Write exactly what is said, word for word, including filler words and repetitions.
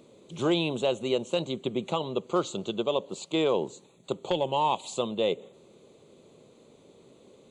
Dreams as the incentive to become the person, to develop the skills, to pull them off someday.